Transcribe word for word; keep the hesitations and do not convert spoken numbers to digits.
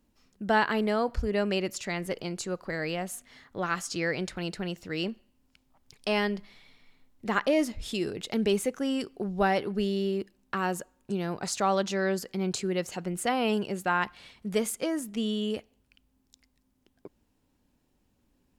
But I know Pluto made its transit into Aquarius last year in twenty twenty-three. And that is huge. And basically what we as, you know, astrologers and intuitives have been saying is that this is the